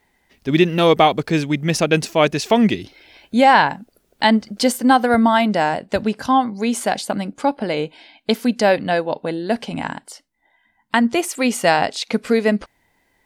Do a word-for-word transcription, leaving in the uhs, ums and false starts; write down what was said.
that we didn't know about because we'd misidentified this fungi. Yeah. And just another reminder that we can't research something properly if we don't know what we're looking at. And this research could prove important.